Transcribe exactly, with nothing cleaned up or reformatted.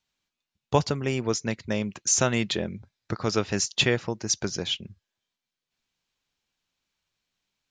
Bottomley was nicknamed "Sunny Jim" because of his cheerful disposition.